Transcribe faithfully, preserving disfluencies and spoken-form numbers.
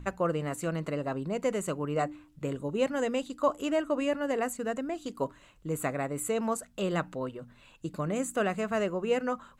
la coordinación entre el Gabinete de Seguridad del Gobierno de México y del Gobierno de la Ciudad de México. Les agradecemos el apoyo. Y con esto, la jefa de gobierno